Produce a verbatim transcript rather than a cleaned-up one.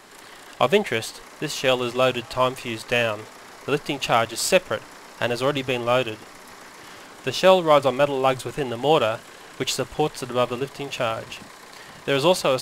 Of interest, this shell is loaded time fuse down. The lifting charge is separate and has already been loaded. The shell rides on metal lugs within the mortar, which supports it above the lifting charge. There is also a